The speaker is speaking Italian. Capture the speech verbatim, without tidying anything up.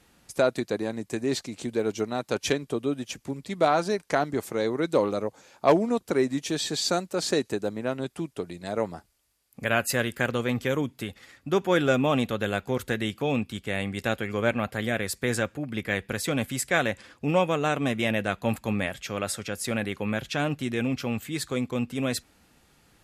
Stato italiani e tedeschi chiude la giornata a centododici punti base, il cambio fra euro e dollaro a uno virgola tredici sessantasette. Da Milano è tutto, linea Roma. Grazie a Riccardo Venchiarutti. Dopo il monito della Corte dei Conti che ha invitato il governo a tagliare spesa pubblica e pressione fiscale, un nuovo allarme viene da Confcommercio. L'associazione dei commercianti denuncia un fisco in continua espansione